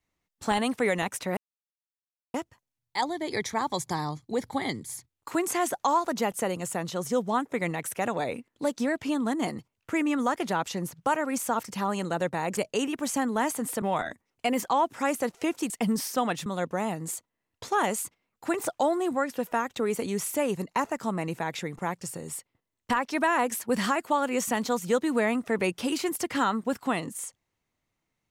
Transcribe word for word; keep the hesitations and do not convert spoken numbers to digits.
Planning for your next trip? Elevate your travel style with Quince. Quince has all the jet-setting essentials you'll want for your next getaway, like European linen, premium luggage options, buttery soft Italian leather bags at eighty percent less and some more. And is all priced at fifty and so much similar brands. Plus, Quince only works with factories that use safe and ethical manufacturing practices. Pack your bags with high-quality essentials you'll be wearing for vacations to come with Quince.